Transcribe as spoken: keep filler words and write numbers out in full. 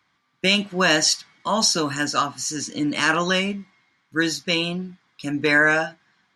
Bankwest also has offices in Adelaide, Brisbane, Canberra,